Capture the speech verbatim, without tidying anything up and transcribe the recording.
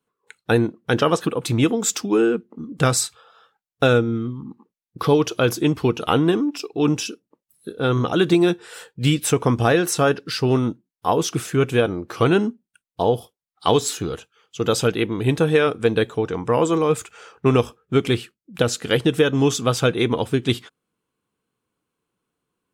ein, ein JavaScript-Optimierungstool, das ähm, Code als Input annimmt und ähm, alle Dinge, die zur Compile-Zeit schon ausgeführt werden können, auch ausführt. Sodass halt eben hinterher, wenn der Code im Browser läuft, nur noch wirklich das gerechnet werden muss, was halt eben auch wirklich